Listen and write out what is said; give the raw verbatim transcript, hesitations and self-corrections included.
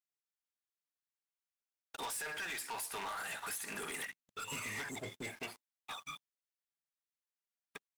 Ho sempre risposto male a questo indovinello.